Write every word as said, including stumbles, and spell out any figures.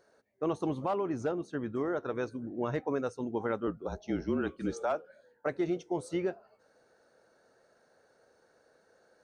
Então nós estamos valorizando o servidor através de uma recomendação do governador Ratinho Júnior aqui no estado, para que a gente consiga